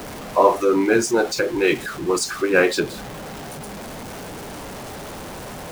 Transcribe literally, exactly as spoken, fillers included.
of the Meissner technique was created.